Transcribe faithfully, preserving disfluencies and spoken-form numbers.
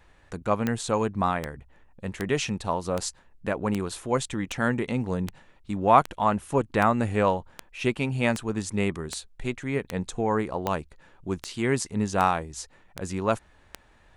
the governor so admired, and tradition tells us that when he was forced to return to England, he walked on foot down the hill, shaking hands with his neighbors, patriot and Tory alike, with tears in his eyes, as he left